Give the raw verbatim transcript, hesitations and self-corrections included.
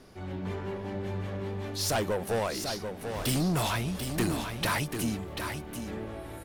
Sài Gòn Voice, tiếng nói từ trái tim.